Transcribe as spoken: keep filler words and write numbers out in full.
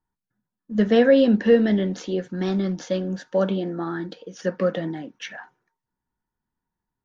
The very impermanency of men and things, body and mind, is the Buddha nature.